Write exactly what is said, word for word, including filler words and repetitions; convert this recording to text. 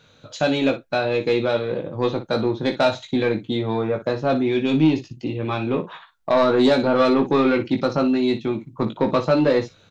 अच्छा नहीं लगता है कई बार। हो सकता है दूसरे कास्ट की लड़की हो या कैसा भी हो, जो भी स्थिति है मान लो, और या घर वालों को लड़की पसंद नहीं है, चूंकि खुद को पसंद है,